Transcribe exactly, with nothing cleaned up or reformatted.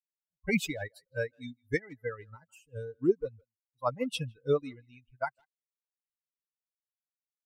appreciate uh, you very, very much. Uh, Ruben, as I mentioned earlier in the introduction,